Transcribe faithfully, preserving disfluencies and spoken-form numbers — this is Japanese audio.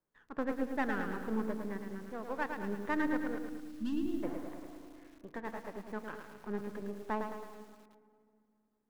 お届けしたのは松本千夏の今日ごがつみっかの曲メイリードです。いかがだったでしょうか。この曲にいっぱい